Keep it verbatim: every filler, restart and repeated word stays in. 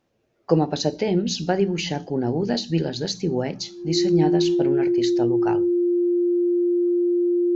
Com a passatemps va dibuixar conegudes viles d'estiueig dissenyades per un artista local.